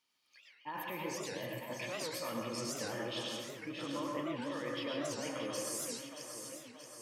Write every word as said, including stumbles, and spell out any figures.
After his death, a trust fund was established to promote and encourage young cyclists.